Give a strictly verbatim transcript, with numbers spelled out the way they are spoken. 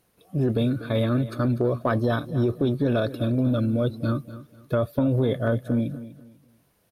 日本海洋船舶画家以绘制了田宫的模型的峰绘而知名。